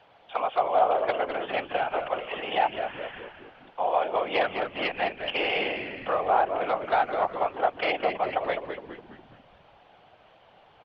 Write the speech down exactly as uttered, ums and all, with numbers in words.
Son los abogados que representan a la policía o el gobierno tienen que probar que los cargos contra Pino, contra Hueco